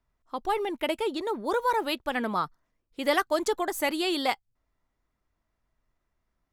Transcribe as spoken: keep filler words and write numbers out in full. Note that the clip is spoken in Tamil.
அப்பாயின்ட்மென்ட் கிடைக்க இன்னும் ஒரு வாரம் வெயிட் பண்ணணுமா? இதெல்லாம் கொஞ்சம் கூட சரியே இல்ல.